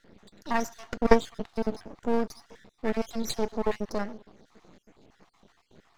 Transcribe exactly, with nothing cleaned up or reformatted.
as the wish would be good relationship momentum.